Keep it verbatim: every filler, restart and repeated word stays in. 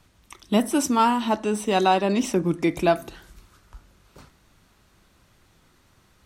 Letztes Mal hat es ja leider nicht so gut geklappt.